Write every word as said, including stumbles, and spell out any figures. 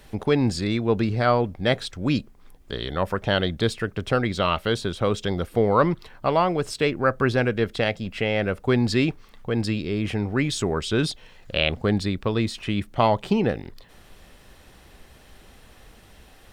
in Quincy will be held next week. The Norfolk County District Attorney's Office is hosting the forum, along with State Representative Jackie Chan of Quincy, Quincy Asian Resources, and Quincy Police Chief Paul Keenan.